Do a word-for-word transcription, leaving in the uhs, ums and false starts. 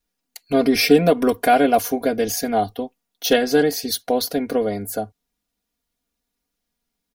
Non riuscendo a bloccare la fuga del Senato, Cesare si sposta in Provenza.